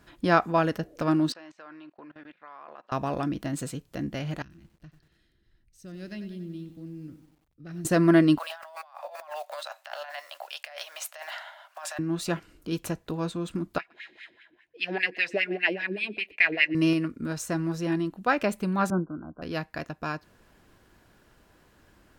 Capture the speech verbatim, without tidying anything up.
Ja valitettavan usein se on niin kuin hyvin raalla tavalla, miten se sitten tehdään. Että se on jotenkin niin kuin vähän semmoinen niin kuin ihan oma, oma lukunsa tällainen niin kuin ikäihmisten masennus ja itsetuhoisuus, mutta ihan, että jos ei mennä ihan niin pitkälle, niin myös semmoisia niin kuin vaikeasti masentuneita iäkkäitä päät